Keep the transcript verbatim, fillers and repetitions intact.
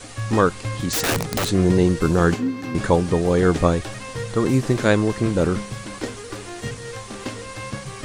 Mark, he said, using the name Bernard he called the lawyer by. Don't you think I am looking better?